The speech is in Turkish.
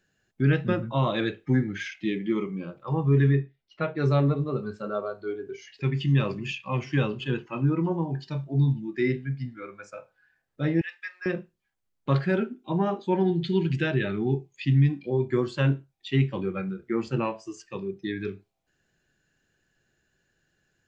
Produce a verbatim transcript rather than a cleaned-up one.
Hı Yönetmen hı. aa evet buymuş diye biliyorum yani. Ama böyle bir kitap yazarlarında da mesela bende öyledir. Şu kitabı kim yazmış? Aa şu yazmış. Evet tanıyorum ama o kitap onun mu değil mi bilmiyorum mesela. Ben yönetmenine bakarım ama sonra unutulur gider yani. O filmin o görsel şeyi kalıyor bende. Görsel hafızası kalıyor diyebilirim.